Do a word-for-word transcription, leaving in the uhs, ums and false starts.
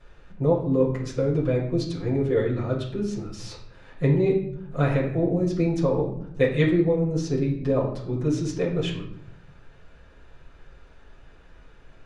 not look as though the bank was doing a very large business. And yet I had always been told that everyone in the city dealt with this establishment.